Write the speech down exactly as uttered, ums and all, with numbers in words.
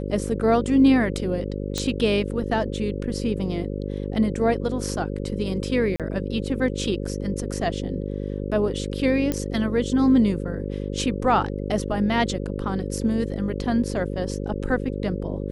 As the girl drew nearer to it, she gave, without Jude perceiving it, an adroit little suck to the interior of each of her cheeks in succession, by which curious and original maneuver she brought, as by magic upon its smooth and rotund surface, a perfect dimple,